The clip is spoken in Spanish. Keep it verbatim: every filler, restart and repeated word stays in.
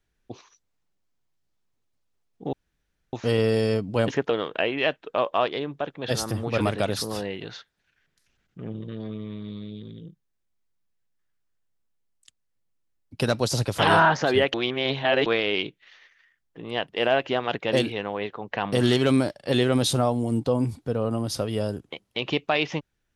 Uf, uf, uf. Eh, voy a- Es que bueno, hay, a- a- hay un par que me suena este, voy a mucho, no sé marcar si es uno este. de ellos. Mm, ¿Qué te apuestas a que fallé? Ah, Sí. sabía que Win me dejar, güey. Tenía, era la que iba a marcar y El, dije, no voy a ir con el Camus. libro me, el libro me sonaba un montón, pero no me sabía el... ¿En qué país se